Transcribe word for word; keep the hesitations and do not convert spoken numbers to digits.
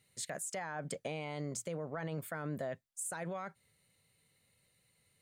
got stabbed and they were running from the sidewalk.